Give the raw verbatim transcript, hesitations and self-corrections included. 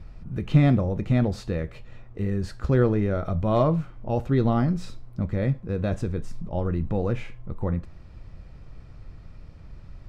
the candle, the candlestick, is clearly uh, above all three lines. Okay, that's if it's already bullish, according to